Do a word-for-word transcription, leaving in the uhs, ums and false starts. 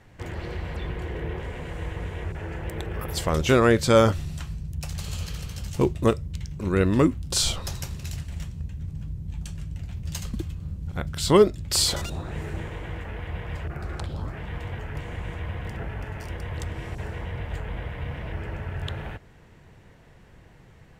Let's find the generator. Oh, no. Remote. Excellent.